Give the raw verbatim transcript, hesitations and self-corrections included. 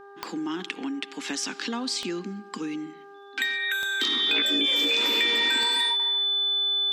Komat und Professor Klaus-Jürgen Grün.